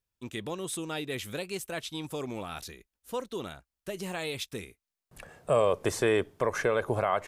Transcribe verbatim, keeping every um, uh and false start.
Bonusu najdeš v registračním formuláři. Fortuna, teď hraješ ty. Uh, ty jsi prošel jako hráč